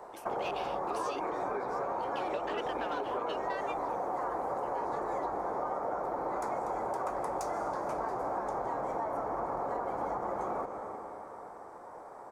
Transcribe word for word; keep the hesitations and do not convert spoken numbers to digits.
ですので、もしご興味ある方はインターネット